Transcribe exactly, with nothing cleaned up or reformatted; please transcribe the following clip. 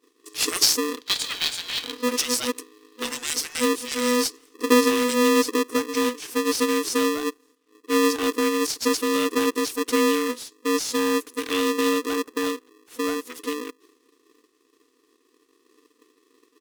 which is like an amazing name for years. So it was a judge for the city of Silver. It was operating a successful practice for ten years and served the Alabama Black Belt for about fifteen years.